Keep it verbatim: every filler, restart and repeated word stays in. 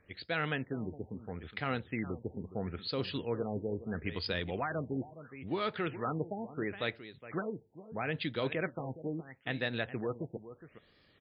experimenting with different forms of currency, with different forms of social organization, and people say, well, why don't these workers run the factory? It's like, great, why don't you go get a factory and then let the workers run?